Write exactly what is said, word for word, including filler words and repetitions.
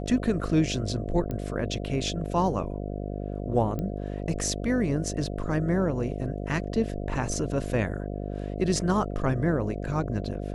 Two conclusions important for education follow. One, experience is primarily an active-passive affair. It is not primarily cognitive.